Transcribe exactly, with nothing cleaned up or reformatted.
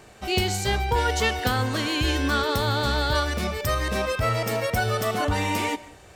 І шепоче калина.